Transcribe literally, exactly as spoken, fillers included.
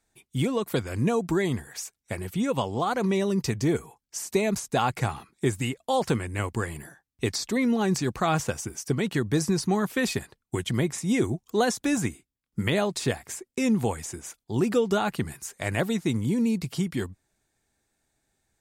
You look for the no-brainers, and if you have a lot of mailing to do, Stamps dot com is the ultimate no-brainer. It streamlines your processes to make your business more efficient, which makes you less busy. Mail checks, invoices, legal documents, and everything you need to keep your